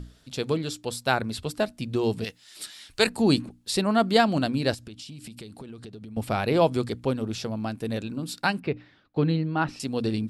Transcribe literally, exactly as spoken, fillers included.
cioè voglio spostarmi, spostarti dove? Per cui se non abbiamo una mira specifica in quello che dobbiamo fare, è ovvio che poi non riusciamo a mantenerli, non, anche con il massimo delle